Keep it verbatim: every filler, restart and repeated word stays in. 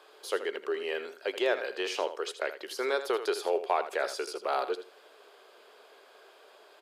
starting to bring in, again, additional perspectives. And that's what this whole podcast is about. It,